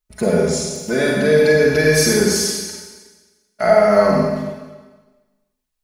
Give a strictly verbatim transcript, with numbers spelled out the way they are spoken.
Because this is um,